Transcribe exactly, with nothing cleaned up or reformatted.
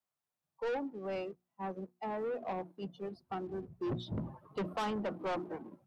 Cold Wave has an array of features bundled which define the program.